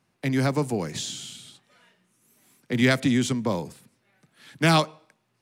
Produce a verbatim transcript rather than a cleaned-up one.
and you have a voice. And you have to use them both. Now,